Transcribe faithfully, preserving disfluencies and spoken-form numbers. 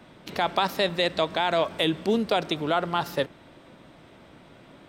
capaces de tocaros el punto articular más cercano.